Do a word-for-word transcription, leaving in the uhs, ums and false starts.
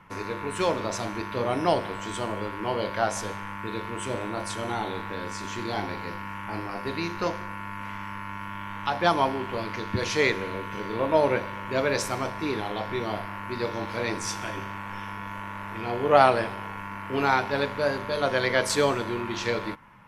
di reclusione. Da San Vittore a Noto ci sono le nove case di reclusione nazionali siciliane che hanno aderito. Abbiamo avuto anche il piacere, oltre che l'onore, di avere stamattina alla prima videoconferenza inaugurale una delle bella delegazione di un liceo di